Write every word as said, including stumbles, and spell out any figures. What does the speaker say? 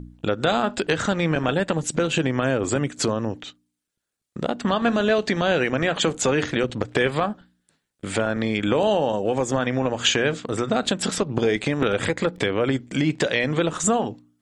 לדעת איך אני ממלא את המצבר שלי מהר, זה מקצוענות. לדעת מה ממלא אותי מהר. אם אני עכשיו צריך להיות בטבע, ואני לא, רוב הזמן אני מול המחשב, אז לדעת שאני צריך לעשות ברייקים וללכת לטבע, להיטען ולחזור.